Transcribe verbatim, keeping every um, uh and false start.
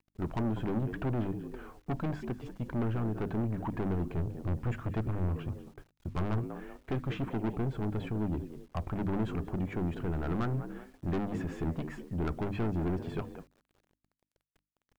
Le problème de Solani est plutôt léger. Aucune statistique majeure n'est attendue du côté américain, non plus scrutée par le marché. Cependant, quelques chiffres européens seront à surveiller. Après les données sur la production industrielle en Allemagne, l'indice Centix de la confiance des investisseurs